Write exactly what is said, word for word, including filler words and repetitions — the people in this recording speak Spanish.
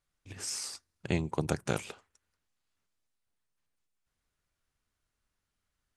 en contactarla.